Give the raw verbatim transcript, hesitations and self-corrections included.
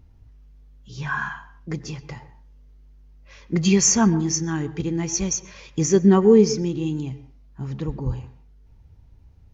Я где-то, где сам не знаю, переносясь из одного измерения в другое.